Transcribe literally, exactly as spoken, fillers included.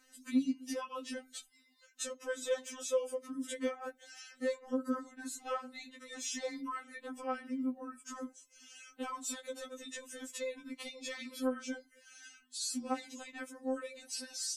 Be diligent to present yourself approved to God, a worker who does not need to be ashamed, rightly dividing the word of truth. Now in Second Timothy two fifteen in the King James Version, slightly different wording, it says,